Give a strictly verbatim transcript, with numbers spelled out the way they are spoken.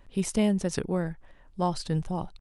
He stands, as it were, lost in thought.